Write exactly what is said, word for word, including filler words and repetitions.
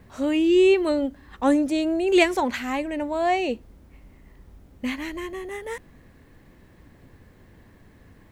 เฮ้ยมึงเอาจริงๆนี่เลี้ยงส่งท้ายกันเลยนะเว้ยน่าน่าน่าน่าน่า